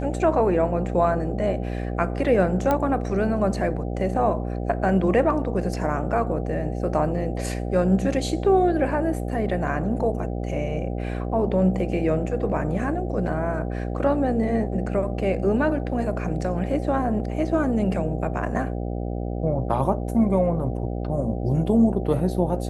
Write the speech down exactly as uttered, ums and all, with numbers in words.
춤추러 이런 건 좋아하는데 악기를 연주하거나 부르는 건 잘 못해서 난 노래방도 그래서 잘 안 가거든. 그래서 나는 연주를 시도를 하는 스타일은 아닌 것 같아. 어, 넌 되게 연주도 많이 하는구나. 그러면은 그렇게 음악을 통해서 감정을 해소한, 해소하는 경우가 많아? 어, 나 같은 경우는 보통 운동으로도 해소하지